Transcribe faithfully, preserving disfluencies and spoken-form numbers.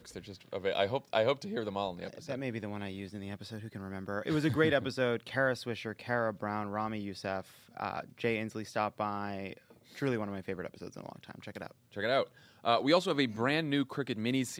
They're just. I hope. I hope to hear them all in the episode. That may be the one I used in the episode. Who can remember? It was a great episode. Kara Swisher, Kara Brown, Rami Youssef, uh, Jay Inslee stopped by. Truly one of my favorite episodes in a long time. Check it out. Check it out. Uh, we also have a brand new Cricket Minis